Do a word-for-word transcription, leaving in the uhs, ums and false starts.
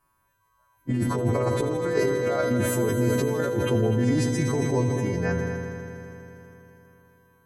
Il compratore era il fornitore automobilistico Continent.